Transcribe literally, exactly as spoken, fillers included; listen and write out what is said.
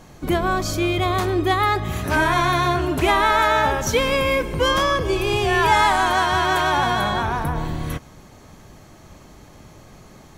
것이란 단 한 가지뿐이야.